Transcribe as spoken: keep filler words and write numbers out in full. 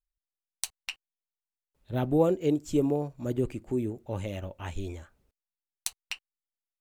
Rabuon en chiemo ma Jo Kikuyu ohero ahinya.